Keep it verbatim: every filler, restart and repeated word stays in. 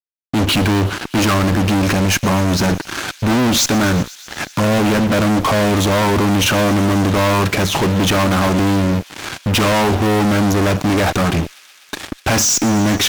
یکی دو به جانب گیلگمش بازد: دوست من، باید بر آن کارزار و نشان ماندگار که از خود به جا نهادیم جاه و منزلت نگه داریم. پس اینک